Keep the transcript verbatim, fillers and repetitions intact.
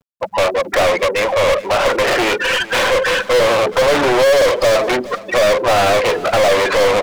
ความเก่าตอนนี้โหดมากเลยคือเออก็ไม่รู้ว่าตอนที่มาเห็นอะไรในโทร